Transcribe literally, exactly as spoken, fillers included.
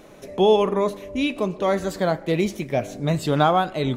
porros y con todas estas características. Mencionaban el